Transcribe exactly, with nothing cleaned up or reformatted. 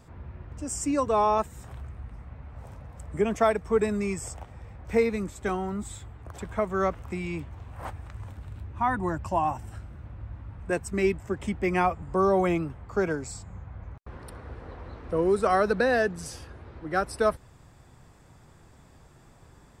just sealed off. I'm gonna try to put in these paving stones to cover up the hardware cloth that's made for keeping out burrowing critters. Those are the beds. We got stuff.